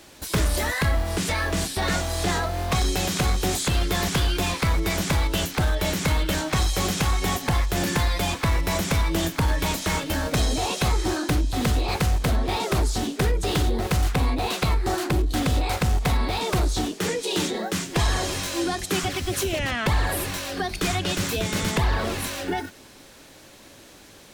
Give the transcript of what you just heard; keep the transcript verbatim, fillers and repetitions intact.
怖くてらけて